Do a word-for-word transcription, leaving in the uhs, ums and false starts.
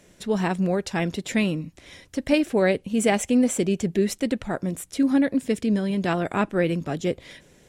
will have more time to train. To pay for it, he's asking the city to boost the department's two hundred fifty million dollars operating budget